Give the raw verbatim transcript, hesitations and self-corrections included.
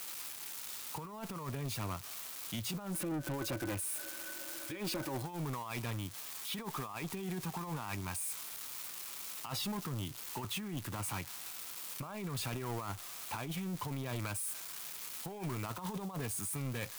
この後の電車はいちばん線到着です。電車とホームの間に広く空いているところがあります。足元にご注意ください。前の車両は大変混み合います。ホーム中ほどまで進んで